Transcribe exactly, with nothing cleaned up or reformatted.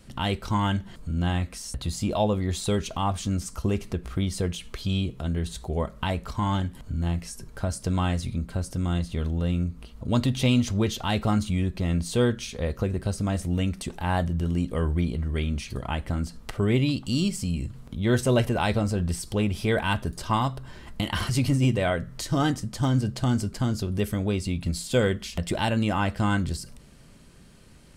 icon. Next, to see all of your search options, click the pre-search P underscore icon. Next, customize. You can customize your link. Want to change which icons you can search? Uh, click the customize link to add, delete, or rearrange your icons. Pretty easy. Your selected icons are displayed here at the top. And as you can see, there are tons and tons and tons and tons of different ways you can search. To add a new icon, just